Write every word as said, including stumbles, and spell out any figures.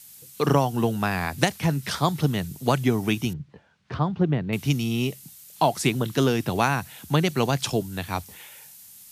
รองลงมา that can complement what you're reading complement ในที่นี้ออกเสียงเหมือนกันเลยแต่ว่าไม่ได้แปลว่าชมนะครับ